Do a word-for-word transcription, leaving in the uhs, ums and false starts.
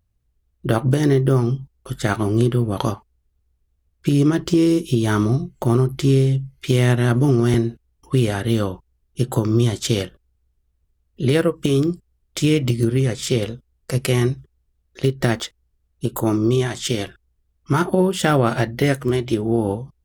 dok bene dong ochako ngido woko. Pii ma tye i yamo kono tye pyera abongwen wi aryo i kom mia acel. Lyeto piny tye digri acel keken litac i kom mia acel. Ma o cawa adek me diwor